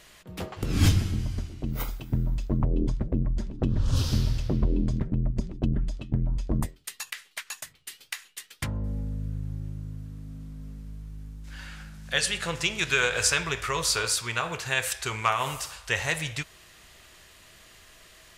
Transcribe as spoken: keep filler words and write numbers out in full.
As we continue the assembly process, we now would have to mount the heavy duty